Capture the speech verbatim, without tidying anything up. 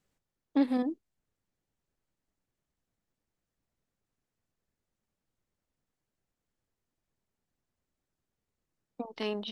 Uhum. Entendi.